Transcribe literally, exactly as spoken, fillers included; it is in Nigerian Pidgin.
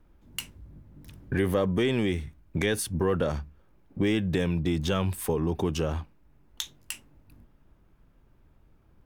River Benue get brother wey dem dey jam for Lokoja.